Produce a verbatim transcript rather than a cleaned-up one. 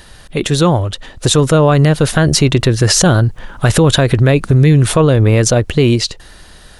It was odd that although I never fancied it of the sun, I thought I could make the moon follow me as I pleased.